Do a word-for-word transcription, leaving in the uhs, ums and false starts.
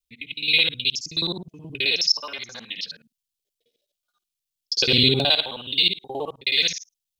It needs to do two days for examination. So you have only four days